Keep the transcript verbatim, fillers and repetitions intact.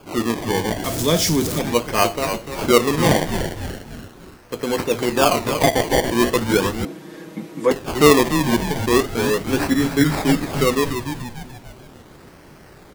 оплачивают адвоката все равно, потому что когда на